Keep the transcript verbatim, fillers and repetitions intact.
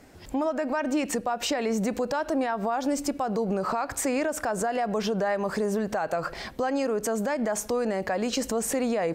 Молодогвардейцы пообщались с депутатами о важности подобных акций и рассказали об ожидаемых результатах. Планируется сдать достойное количество сырья и